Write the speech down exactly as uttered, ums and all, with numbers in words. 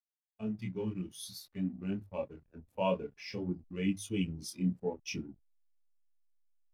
Antigonus' grandfather and father showed great swings in fortune.